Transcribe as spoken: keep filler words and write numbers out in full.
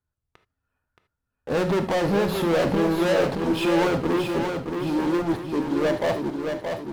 Эту позицию определяет ключевой принцип безопасности.